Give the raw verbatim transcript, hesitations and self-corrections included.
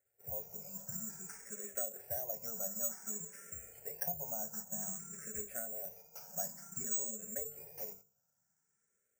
most of these producers, because they start to sound like everybody else, so they compromise the sound because they're trying to like get on and make it. So